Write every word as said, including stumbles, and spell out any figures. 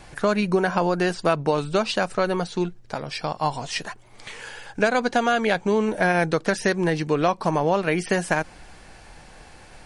تکراری گونه حوادث و بازداشت افراد مسئول تلاش‌ها آغاز شده. در رابطه ما هم اکنون دکتر صاحب نجیب الله کاموال رئیس